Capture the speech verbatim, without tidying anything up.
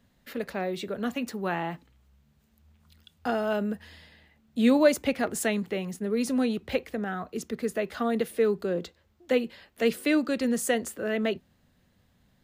full of clothes, you've got nothing to wear. Um, you always pick out the same things. And the reason why you pick them out is because they kind of feel good. They they feel good in the sense that they make